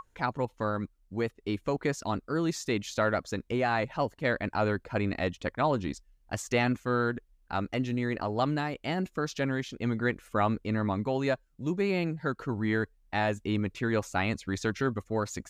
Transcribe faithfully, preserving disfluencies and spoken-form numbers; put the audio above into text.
capital firm with a focus on early-stage startups in A I, healthcare, and other cutting-edge technologies. A Stanford um, engineering alumni and first-generation immigrant from Inner Mongolia, Liu began her career as a material science researcher before su-